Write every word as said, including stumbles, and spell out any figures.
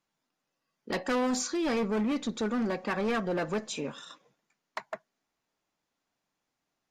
La carrosserie a évolué tout au long de la carrière de la voiture.